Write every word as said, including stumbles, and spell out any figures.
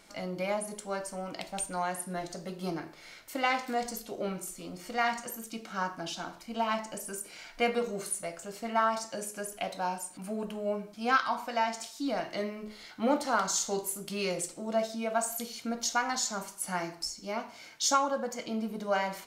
in der Situation etwas Neues möchte beginnen. Vielleicht möchtest du umziehen, vielleicht ist es die Partnerschaft, vielleicht ist es der Berufswechsel, vielleicht ist es etwas, wo du ja auch vielleicht hier in Mutterschutz gehst oder hier, was sich mit Schwangerschaft zeigt. Ja? Schau da bitte individuell